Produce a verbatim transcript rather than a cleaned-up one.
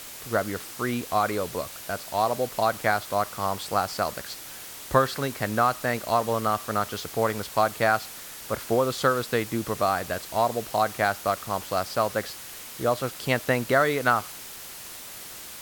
to grab your free audiobook. That's audiblepodcast.com slash Celtics. Personally, cannot thank Audible enough for not just supporting this podcast, but for the service they do provide. That's audiblepodcast.com slash Celtics. We also can't thank Gary enough